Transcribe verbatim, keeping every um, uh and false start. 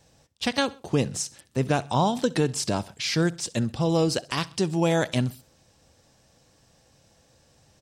Check out Quince. They've got all the good stuff, shirts and polos, activewear, and